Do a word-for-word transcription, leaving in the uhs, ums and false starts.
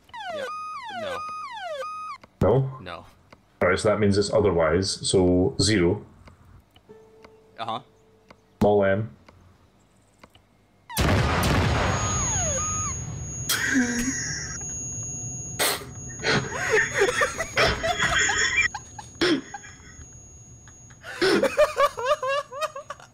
Yeah. No. No? No. Alright, so that means it's otherwise, so zero. Uh-huh. Small m.